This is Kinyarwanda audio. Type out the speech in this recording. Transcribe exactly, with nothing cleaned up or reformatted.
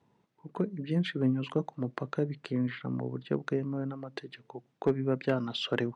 kuko ibyinshi binyuzwa ku mupaka bikinjira mu buryo bwemewe n'amategeko kuko biba byanasorewe